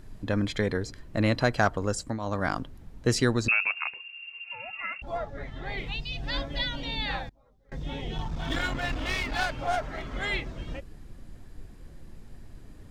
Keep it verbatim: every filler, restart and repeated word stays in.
demonstrators, and anti-capitalists from all around. This year was corporate greed. They need help down there. Human need not corporate greed.